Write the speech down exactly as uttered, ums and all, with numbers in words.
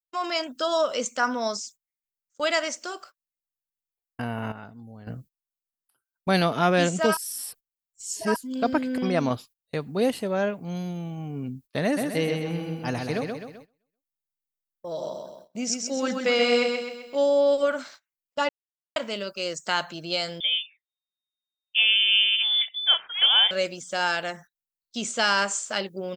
momento estamos fuera de stock. Ah, bueno. Bueno, a ver, Quizá, entonces, es- capaz que mm, cambiamos. Eh, voy a llevar un... ¿Tenés? Eh, un alajero. oh, disculpe por carecer de lo que está pidiendo. Revisar quizás algún